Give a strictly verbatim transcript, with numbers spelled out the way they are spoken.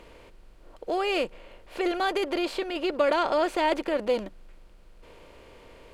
ओए, फिल्मा दे द्रिश्श मिगी बड़ा असैह्ज करदे न।